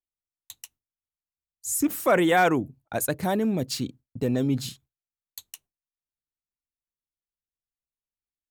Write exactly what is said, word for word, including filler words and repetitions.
Siffar yaro a tsakanin mace da namiji.